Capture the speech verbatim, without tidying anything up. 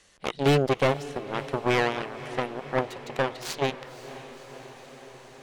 It leaned against them like a weary thing that wanted to go to sleep.